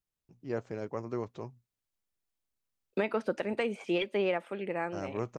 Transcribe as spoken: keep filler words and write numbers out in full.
Y al final, ¿cuánto te costó? Me costó treinta y siete y era full Ah, pero grande. está